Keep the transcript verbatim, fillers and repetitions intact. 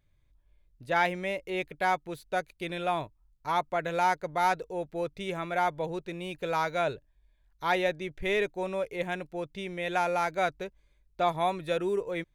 जाहिमे एकटा पुस्तक किनलहुँ आ पढ़लाक बाद ओ पोथी हमरा बहुत नीक लागल आ यदि फेर कोनो एहन पोथी मेला लागत तऽ हम जरुर ओहि